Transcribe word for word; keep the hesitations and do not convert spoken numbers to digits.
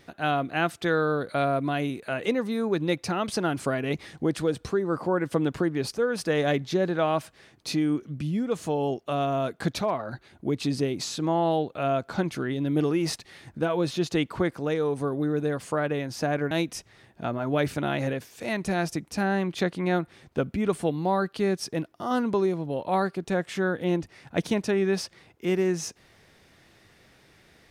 Um, after uh, my uh, interview with Nick Thompson on Friday, which was pre-recorded from the previous Thursday, I jetted off to beautiful uh, Qatar, which is a small uh, country in the Middle East. That was just a quick layover. We were there Friday and Saturday night. Uh, my wife and I had a fantastic time checking out the beautiful markets and unbelievable architecture. And I can't tell you this, it is...